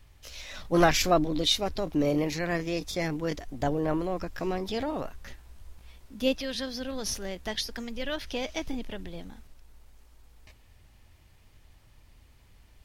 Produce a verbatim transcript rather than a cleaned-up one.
У нашего будущего топ-менеджера ведь будет довольно много командировок. Дети уже взрослые, так что командировки – это не проблема.